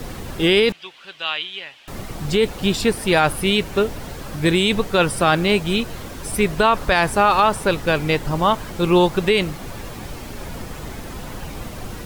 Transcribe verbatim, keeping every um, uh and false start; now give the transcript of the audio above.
एह् दुखदाई ऐ जे किश सियासत गरीब करसानें गी सिद्धा पैसा हासल करने थमां रोकदे न।